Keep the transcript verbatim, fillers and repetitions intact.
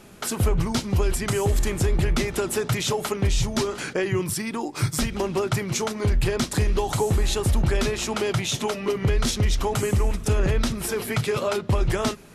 zu verbluten, weil sie mir auf den Senkel geht, als hätte ich offene Schuhe. Ey und Sido, sieht man bald im Dschungelcamp drin, doch komisch, hast du kein Echo mehr wie stumme Menschen. Ich komm in Unterhemden, zerficke Alpagan.